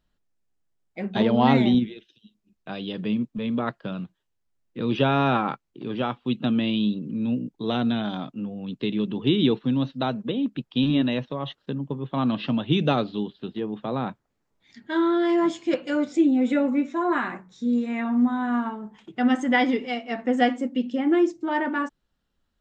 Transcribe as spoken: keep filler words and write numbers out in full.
É Aí é bom, um né? alívio, assim. Aí é bem, bem bacana. Eu já, eu já fui também no- lá na, no interior do Rio, eu fui numa cidade bem pequena, essa eu acho que você nunca ouviu falar, não, chama Rio das Ostras, já ouviu falar? Ah, eu acho que eu sim, eu já ouvi falar que é uma é uma cidade, é- é- apesar de ser pequena, explora bastante.